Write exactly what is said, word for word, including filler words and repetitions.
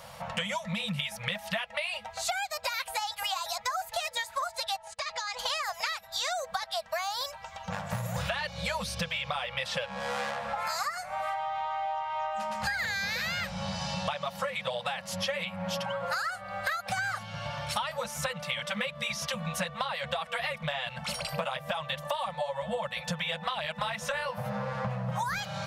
Do you mean he's miffed at me? Sure the doc's angry at you. Those kids are supposed to get stuck on him, not you, Bucket Brain. That used to be my mission. Huh? Ah! I'm afraid all that's changed. Huh? How come? I was sent here to make these students admire Doctor Eggman, but I found it far more rewarding to be admired myself. What?